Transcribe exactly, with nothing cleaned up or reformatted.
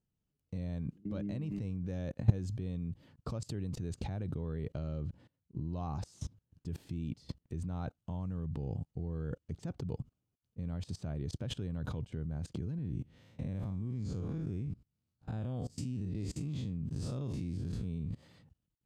And but anything that has been clustered into this category of loss, defeat, is not honorable or acceptable in our society, especially in our culture of masculinity. And I'm moving slowly. I don't see the distinction between